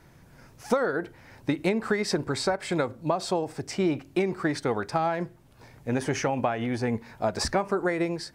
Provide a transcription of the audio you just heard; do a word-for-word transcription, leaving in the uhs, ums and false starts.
Third, the increase in perception of muscle fatigue increased over time, and this was shown by using uh, discomfort ratings